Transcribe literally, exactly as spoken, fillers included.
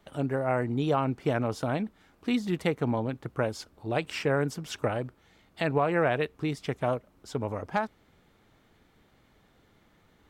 under our neon piano sign, please do take a moment to press like, share, and subscribe. And while you're at it, please check out some of our past